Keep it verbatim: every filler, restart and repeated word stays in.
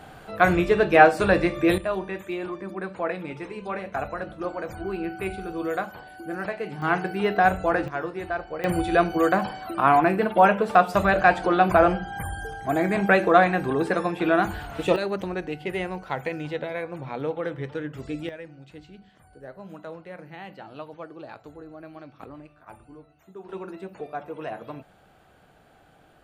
কারণ নিচে তো গ্যাস জ্বলে, যে তেলটা উঠে তেল উঠে পুড়ে পড়ে মেঝেতেই পড়ে, তারপরে ধুলো পড়ে, পুরো এঁটে ছিল ধুলোটা। যেন ওটাকে ঝাঁট দিয়ে তারপরে ঝাড়ু দিয়ে তারপরে মুছলাম পুরোটা। আর অনেকদিন পর একটু সাফ সাফাইয়ের কাজ করলাম, কারণ অনেকদিন প্রায় করা হয় না, ধুলো সেরকম ছিল না। তো চলো একবার তোমাদের দেখিয়ে দিই, একদম খাটের নিচেটা একদম ভালো করে ভেতরে ঢুকে গিয়ে আরে মুছেছি। তো দেখো মোটামুটি, আর হ্যাঁ জানলা কপাটগুলো এত পরিমাণে মানে ভালো নেই, কাঠগুলো ফুটো ফুটো করে দিচ্ছে পোকাতেগুলো একদম।